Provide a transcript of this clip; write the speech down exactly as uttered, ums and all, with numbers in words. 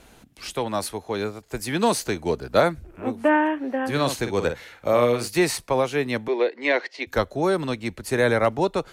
что у нас выходит? Это девяностые годы, да? Да, да. девяностые годы. Здесь положение было не ахти какое, многие потеряли работу.